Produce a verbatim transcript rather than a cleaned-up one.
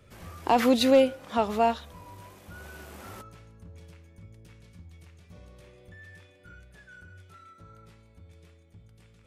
À vous de jouer. Au revoir.